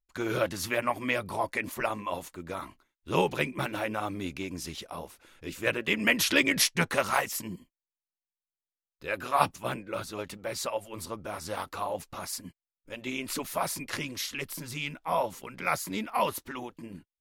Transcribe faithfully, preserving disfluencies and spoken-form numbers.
Gehört, es wäre noch mehr Grog in Flammen aufgegangen. So bringt man eine Armee gegen sich auf. Ich werde den Menschling in Stücke reißen. Der Grabwandler sollte besser auf unsere Berserker aufpassen. Wenn die ihn zu fassen kriegen, schlitzen sie ihn auf und lassen ihn ausbluten.